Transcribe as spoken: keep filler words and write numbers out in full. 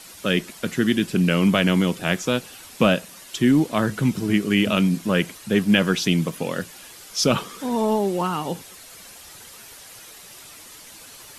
like attributed to known binomial taxa, but two are completely un like they've never seen before. So oh wow.